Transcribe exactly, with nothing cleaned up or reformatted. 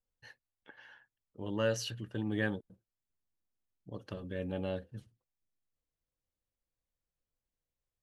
والله يا اسطى شكله فيلم جامد. طب يعني انا